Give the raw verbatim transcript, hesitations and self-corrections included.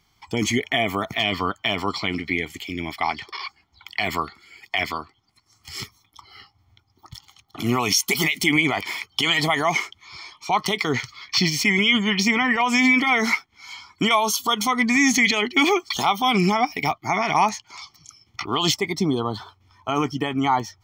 Don't you ever, ever, ever claim to be of the kingdom of God. Ever. Ever. You're really sticking it to me by giving it to my girl. Fuck, take her. She's deceiving you. You're deceiving her. You're all deceiving each other. You all spread fucking disease to each other, too. Have fun. Have at it. Have at it, Hoss. Really stick it to me there, bud. I look you dead in the eyes.